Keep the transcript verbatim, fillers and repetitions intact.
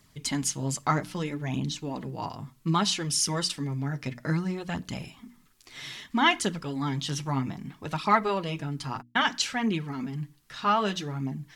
utensils artfully arranged wall to wall, mushrooms sourced from a market earlier that day. My typical lunch is ramen with a hard-boiled egg on top. Not trendy ramen, college ramen,